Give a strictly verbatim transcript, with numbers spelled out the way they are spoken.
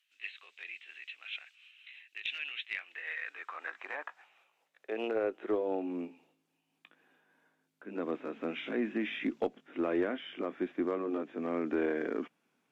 descoperit, să zicem așa. Deci noi nu știam de, de Cornel Chiriac. Într-o... Când a fost asta? În șaizeci și opt, la Iași, la Festivalul Național de